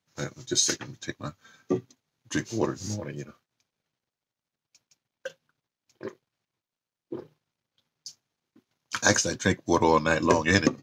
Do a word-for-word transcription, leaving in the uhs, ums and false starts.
Right, just a second to take my drink of water in the morning, you know. Actually, I drank water all night long in it.